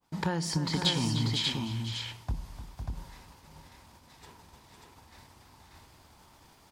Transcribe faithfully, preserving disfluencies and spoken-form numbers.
Person to change.